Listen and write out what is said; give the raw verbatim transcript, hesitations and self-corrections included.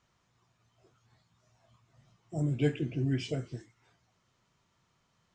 I'm addicted to recycling.